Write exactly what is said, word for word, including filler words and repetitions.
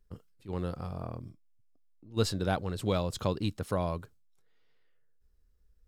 if you want to um, listen to that one as well. It's called Eat the Frog.